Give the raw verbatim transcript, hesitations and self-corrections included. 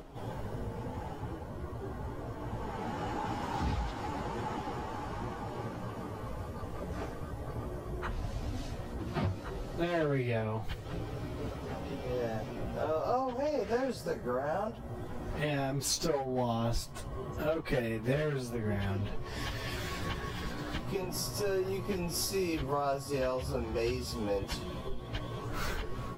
There we go. Yeah. Uh, oh, hey, there's the ground. Yeah, I'm still lost. Okay, there's the ground. You can still you can see Raziel's amazement.